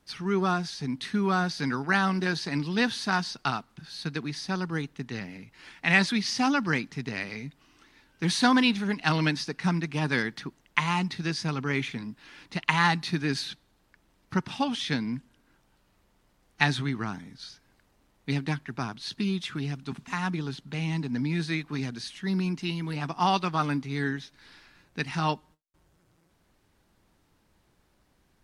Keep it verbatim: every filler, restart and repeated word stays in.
through us and to us and around us and lifts us up so that we celebrate the day. And as we celebrate today, there's so many different elements that come together to add to the celebration, to add to this propulsion as we rise. We have Doctor Bob's speech, we have the fabulous band and the music, we have the streaming team, we have all the volunteers that help